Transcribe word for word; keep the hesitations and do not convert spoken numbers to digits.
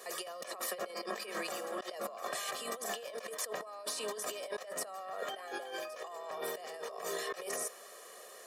A girl tougher than imperial leather. He was getting bitter while she was getting better. Diamonds are forever. Miss